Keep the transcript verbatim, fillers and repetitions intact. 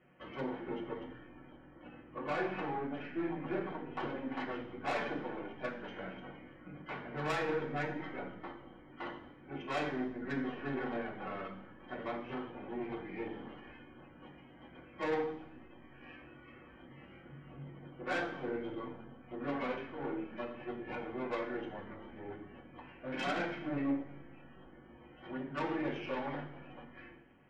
solar system. The light solar is extremely difficult to study because the dipole is ten percent, and the writer is ninety percent. This writer is the degree of freedom and uh, kind of uncertain rules of behavior. So, the vacillatism, the real life story, is much different, and the real writer is more complicated. And honestly, we, nobody has shown